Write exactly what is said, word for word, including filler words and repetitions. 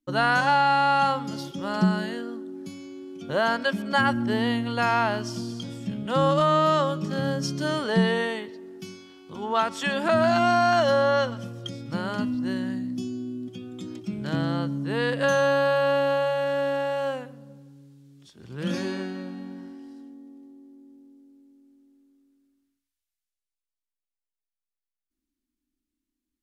I'm a smile, and if nothing lasts, if you notice too late, what you have is nothing, nothing to live.